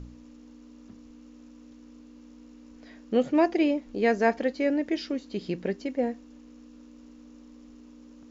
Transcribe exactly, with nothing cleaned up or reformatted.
Ну смотри, я завтра тебе напишу стихи про тебя.